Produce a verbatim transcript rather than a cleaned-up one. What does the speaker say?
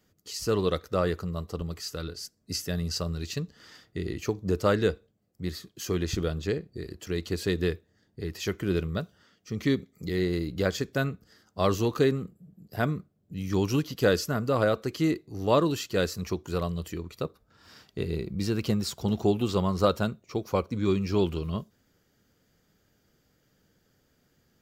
kişisel olarak daha yakından tanımak isterler, isteyen insanlar için e, çok detaylı bir söyleşi bence. E, Türey Kese'ye de e, teşekkür ederim ben. Çünkü e, gerçekten Arzu Okay'ın hem yolculuk hikayesini hem de hayattaki varoluş hikayesini çok güzel anlatıyor bu kitap. E, bize de kendisi konuk olduğu zaman zaten çok farklı bir oyuncu olduğunu,